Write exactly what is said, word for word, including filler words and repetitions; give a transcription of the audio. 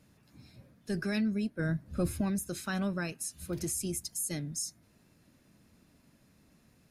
The Grim Reaper performs the final rites for deceased Sims.